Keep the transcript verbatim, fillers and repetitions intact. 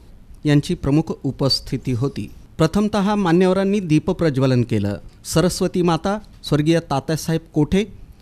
यांची प्रमुख उपस्थिती होती. प्रथमतः मान्यवरांनी दीपप्रज्वलन केलं. सरस्वती माता, स्वर्गीय तात्यासाहेब कोठे